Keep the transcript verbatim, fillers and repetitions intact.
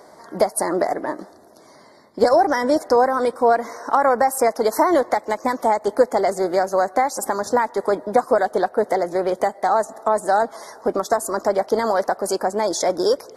decemberben. Ugye Orbán Viktor, amikor arról beszélt, hogy a felnőtteknek nem teheti kötelezővé az oltást, aztán most látjuk, hogy gyakorlatilag kötelezővé tette az, azzal, hogy most azt mondta, hogy aki nem oltakozik, az ne is egyék.